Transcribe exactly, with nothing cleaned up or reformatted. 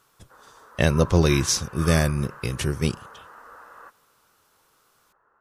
and the police then intervened.